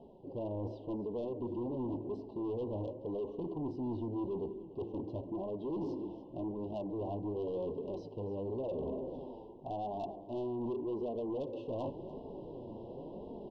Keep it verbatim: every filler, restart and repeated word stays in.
because from the very beginning it was clear that the low frequencies you needed different technologies, and we had the idea of S K A low. Uh, and it was at a workshop